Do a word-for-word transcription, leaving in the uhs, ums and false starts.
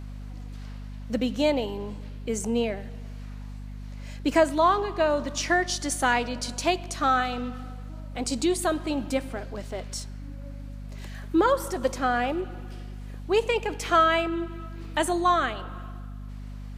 The beginning is near. Because long ago, the church decided to take time and to do something different with it. Most of the time, we think of time as a line,